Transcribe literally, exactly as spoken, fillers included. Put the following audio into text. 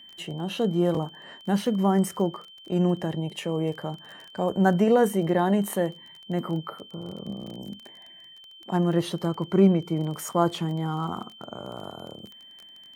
naša djela, našeg vanjskog i unutarnjeg čovjeka, kao nadilazi granice nekog, um, ajmo reći to tako, primitivnog shvaćanja uh,